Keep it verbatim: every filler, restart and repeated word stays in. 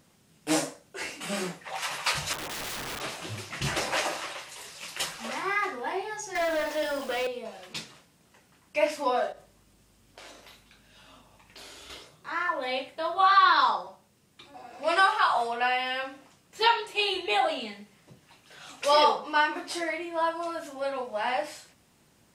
Dad, why is there a little baby? Guess what? I licked the wall. Wanna know how old I am? seventeen million. Well, my maturity level is a little less.